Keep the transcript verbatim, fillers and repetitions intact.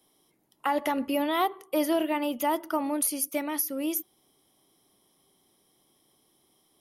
El campionat és organitzat com un sistema suís de campionats.